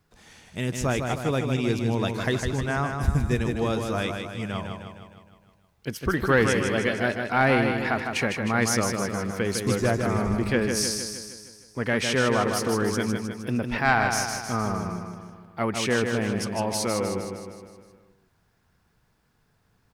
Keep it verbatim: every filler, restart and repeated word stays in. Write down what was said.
And it's, and like, it's like, I feel like, like media is more like high school now than it was like, you know. It's pretty, it's pretty crazy. crazy. Like, I, I, I have to check myself, like, on Facebook. Exactly. Um, because, like, I share a lot of stories. And in the past, um, I would share things also